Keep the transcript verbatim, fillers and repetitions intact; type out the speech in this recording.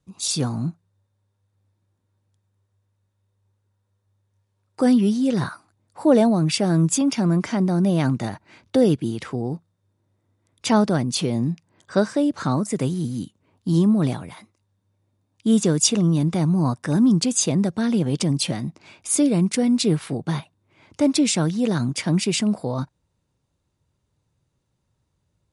熊。关于伊朗，互联网上经常能看到那样的对比图，超短裙和黑袍子的意义一目了然。一九七零年代末革命之前的巴列维政权虽然专制腐败，但至少伊朗城市生活